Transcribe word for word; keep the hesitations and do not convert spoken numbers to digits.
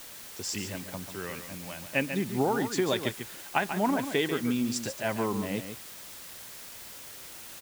to see him come through and, and win. And, and dude, Rory too. Like, if, if I've, one of my favorite memes to ever make